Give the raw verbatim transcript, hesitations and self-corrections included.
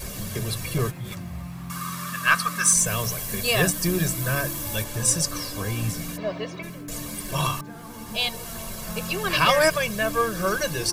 It was pure evil. And that's what this sounds like. Dude. Yeah. This dude is not, like, this is crazy. No, this dude is... Fuck. And if you want to How hear... have I never heard of this